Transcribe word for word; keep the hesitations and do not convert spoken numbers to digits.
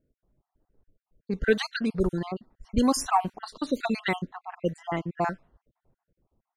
Il progetto di Brunel si dimostrò un costoso fallimento per l'azienda.